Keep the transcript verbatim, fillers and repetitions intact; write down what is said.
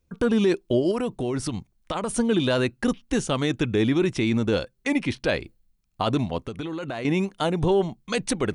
ഹോട്ടലിലെ ഓരോ കോഴ്സും തടസ്സങ്ങളില്ലാതെ കൃത്യസമയത്ത് ഡെലിവറി ചെയ്യുന്നത് എനിക്കിഷ്ടായി. അത് മൊത്തത്തിലുള്ള ഡൈനിംഗ് അനുഭവം മെച്ചപ്പെടുത്തി.